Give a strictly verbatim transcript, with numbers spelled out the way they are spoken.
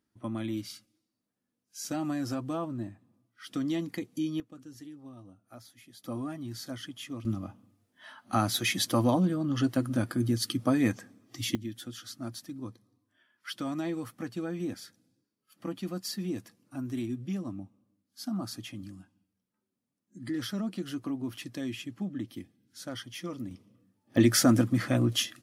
помолись. Самое забавное, что нянька и не подозревала о существовании Саши Черного. А существовал ли он уже тогда, как детский поэт, тысяча девятьсот шестнадцатый год, что она его в противовес, в противоцвет Андрею Белому сама сочинила. Для широких же кругов читающей публики Саша Черный, Александр Михайлович